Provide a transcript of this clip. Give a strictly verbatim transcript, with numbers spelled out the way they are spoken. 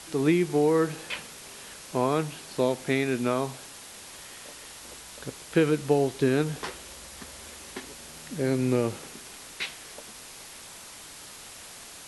the lee board on. It's all painted now. Got the pivot bolt in. And the